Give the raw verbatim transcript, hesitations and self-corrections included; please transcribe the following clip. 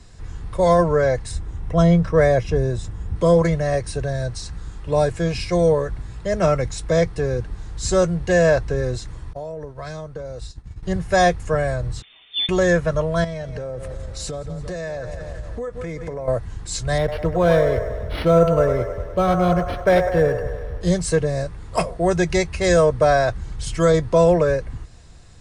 car wrecks, plane crashes, boating accidents. Life is short and unexpected. Sudden death is all around us. In fact, friends, we live in a land of sudden death, where people are snatched away suddenly by an unexpected incident, or they get killed by a stray bullet